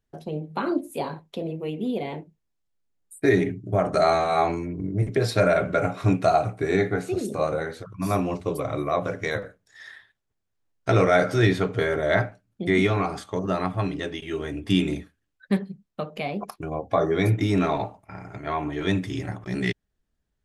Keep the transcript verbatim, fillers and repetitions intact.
la tua infanzia, che mi vuoi dire? Sì, guarda, mm, mi piacerebbe raccontarti questa Sì, storia che secondo me è molto bella perché, allora, tu devi sapere che io mhm. nasco da una famiglia di Juventini. Ok. Mio papà è juventino, eh, mia mamma è juventina, quindi